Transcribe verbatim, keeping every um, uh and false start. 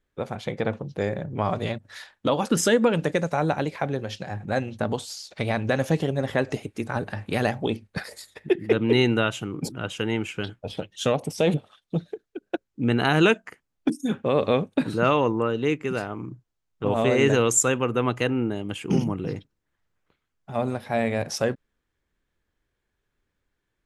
فعشان كده كنت ما يعني، لو رحت السايبر انت كده اتعلق عليك حبل المشنقه ده. انت بص يعني، ده انا فاكر ان انا خلت حته علقه يا لهوي. ده منين ده؟ عشان عشان ايه؟ مش فاهم. عشان عشان رحت السايبر. من اهلك؟ اه اه. لا والله، ليه كده يا عم؟ هو في هقول ايه؟ هو لك السايبر ده مكان مشؤوم ولا ايه؟ هقول لك حاجه. السايبر